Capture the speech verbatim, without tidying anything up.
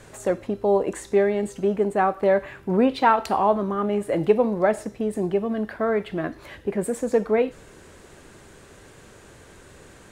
Or people, experienced vegans out there, reach out to all the mommies and give them recipes and give them encouragement, because this is a great